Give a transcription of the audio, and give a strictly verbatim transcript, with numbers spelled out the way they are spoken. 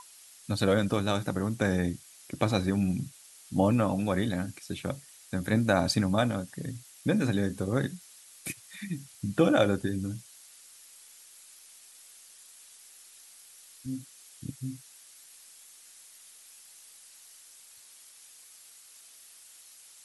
No se lo veo en todos lados esta pregunta de qué pasa si un mono o un gorila, qué sé yo, se enfrenta a sin humano, que ¿de dónde salió Héctor Roy? En todos lados lo estoy viendo.